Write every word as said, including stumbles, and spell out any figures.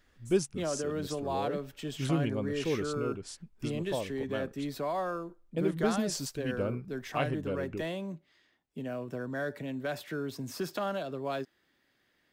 business. You know, there was a lot of just trying to reassure the industry that these are good guys. They're, they're trying to do the right thing. You know, their American investors insist on it. Otherwise,